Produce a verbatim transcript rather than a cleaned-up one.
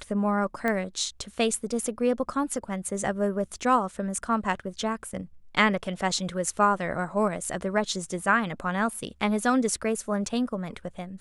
lacked the moral courage to face the disagreeable consequences of a withdrawal from his compact with Jackson, and a confession to his father or Horace of the wretch's design upon Elsie, and his own disgraceful entanglement with him.